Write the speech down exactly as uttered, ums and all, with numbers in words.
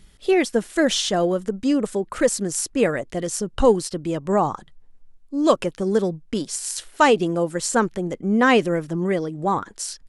Here's the first show of the beautiful Christmas spirit that is supposed to be abroad. Look at the little beasts fighting over something that neither of them really wants.